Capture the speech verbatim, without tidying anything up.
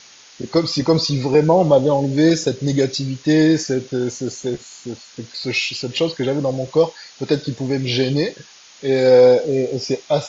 C'est comme si, comme si vraiment on m'avait enlevé cette négativité, cette, euh, ce- ce- ce- ce- ce- cette chose que j'avais dans mon corps, peut-être qui pouvait me gêner. Et, euh, et- et c'est